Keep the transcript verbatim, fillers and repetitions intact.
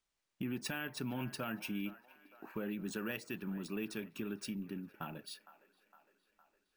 He retired to Montargis, where he was arrested and was later guillotined in Paris.